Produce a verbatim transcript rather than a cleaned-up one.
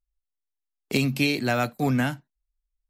en que la vacuna